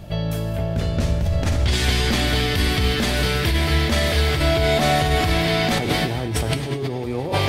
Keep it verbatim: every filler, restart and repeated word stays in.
はい、やはり先ほど同様